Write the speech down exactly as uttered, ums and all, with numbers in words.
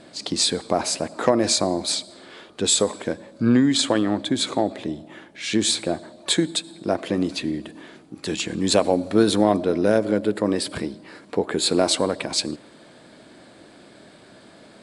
ce qui surpasse la connaissance, de sorte que nous soyons tous remplis jusqu'à toute la plénitude de Dieu. Nous avons besoin de l'œuvre de ton esprit pour que cela soit le cas, Seigneur.